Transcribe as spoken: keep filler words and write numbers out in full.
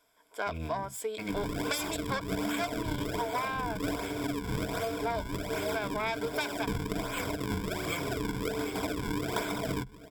จากมอซีโอไม่มีตัวท่านนี้เพราะว่าเราแบบว่ารู้จักกับ